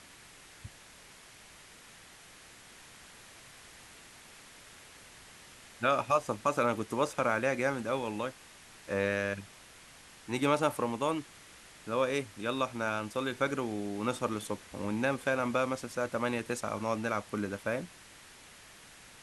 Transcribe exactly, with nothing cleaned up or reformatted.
لا، حصل حصل، انا كنت بسهر عليها جامد قوي والله. آه نيجي مثلا في رمضان، اللي هو ايه، يلا احنا هنصلي الفجر ونسهر للصبح وننام فعلا بقى مثلا الساعة تمانية تسعة ونقعد نلعب كل ده، فاهم؟